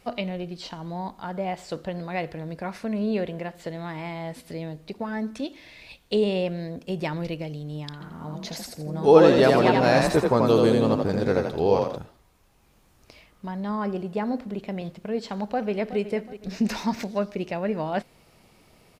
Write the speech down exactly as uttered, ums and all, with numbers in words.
e noi gli diciamo adesso prendo, magari prendo il microfono io, ringrazio le maestre, tutti quanti e, e diamo i regalini a, a ciascuno. O le diamo alle maestre quando vengono a prendere la torta. Ma no, glieli diamo pubblicamente, però diciamo poi ve li aprite dopo, poi per i cavoli vostri.